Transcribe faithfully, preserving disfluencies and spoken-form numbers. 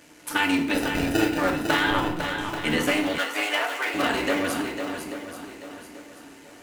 Tiny business down, down, and is able to feed everybody. There was, there was, there was.